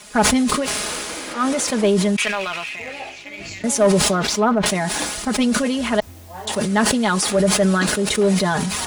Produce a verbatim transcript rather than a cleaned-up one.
Prep him quick. Longest of agents in a love affair. Miss Oglethorpe's love affair, prepping Quiddy had a what nothing else would have been likely to have done.